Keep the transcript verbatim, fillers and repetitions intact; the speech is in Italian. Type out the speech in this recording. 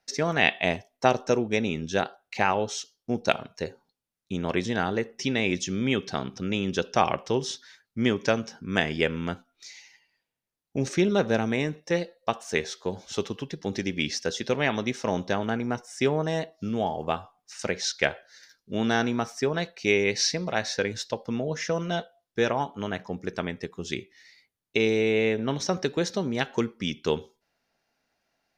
questione è Tartarughe Ninja Chaos Mutante, in originale Teenage Mutant Ninja Turtles Mutant Mayhem. Un film veramente pazzesco sotto tutti i punti di vista. Ci troviamo di fronte a un'animazione nuova, fresca, un'animazione che sembra essere in stop motion, però non è completamente così. E nonostante questo mi ha colpito.